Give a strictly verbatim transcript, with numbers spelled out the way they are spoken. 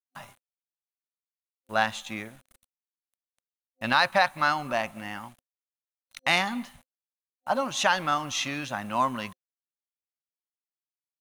last year. And I pack my own bag now. And I don't shine my own shoes. I normally